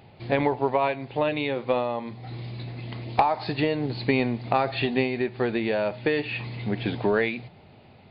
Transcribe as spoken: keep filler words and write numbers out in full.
And we're providing plenty of um, oxygen. It's being oxygenated for the uh, fish, which is great.